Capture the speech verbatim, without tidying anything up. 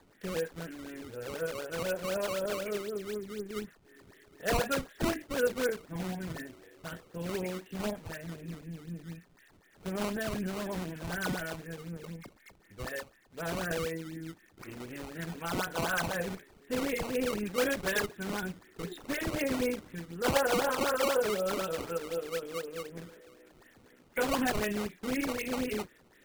Ever since the first moment I thought your name, don't ever know I do that by you being in my life. See me for the best one, it's bringing me to love. Don't have any sweet